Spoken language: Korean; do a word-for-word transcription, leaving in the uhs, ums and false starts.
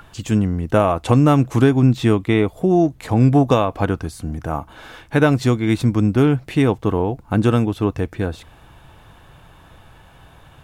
기준입니다. 전남 구례군 지역에 호우 경보가 발효됐습니다. 해당 지역에 계신 분들 피해 없도록 안전한 곳으로 대피하시고